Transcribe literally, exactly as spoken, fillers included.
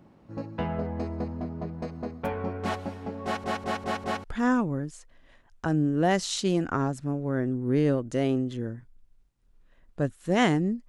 Powers, unless she and Ozma were in real danger. But then